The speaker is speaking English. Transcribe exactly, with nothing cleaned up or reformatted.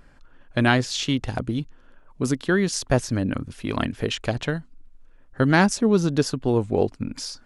A nice she-tabby was a curious specimen of the feline fish catcher. Her master was a disciple of Walton's,